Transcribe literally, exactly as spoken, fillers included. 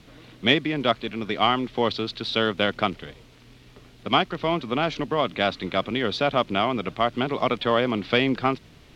may be inducted into the armed forces to serve their country. The microphones of the National Broadcasting Company are set up now in the Departmental Auditorium and Fame Conference.